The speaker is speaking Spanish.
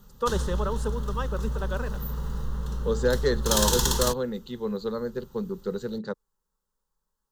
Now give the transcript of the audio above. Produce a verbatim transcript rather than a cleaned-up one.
Y se demora un segundo más y perdiste la carrera. O sea que el trabajo es un trabajo en equipo, no solamente el conductor es el encargado.